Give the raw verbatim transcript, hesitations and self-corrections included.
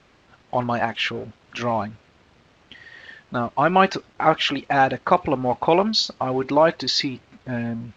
on my actual drawing. Now I might actually add a couple of more columns. I would like to see um,